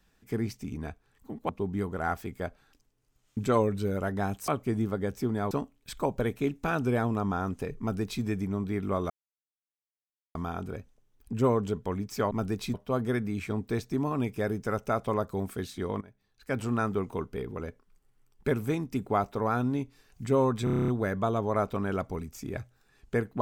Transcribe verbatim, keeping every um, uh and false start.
Cristina, con quanto biografica. George, ragazzo, qualche divagazione auto, scopre che il padre ha un amante, ma decide di non dirlo alla madre. George, poliziotto, ma decide aggredisce un testimone che ha ritrattato la confessione, scagionando il colpevole. Per ventiquattro anni George Webb ha lavorato nella polizia. Per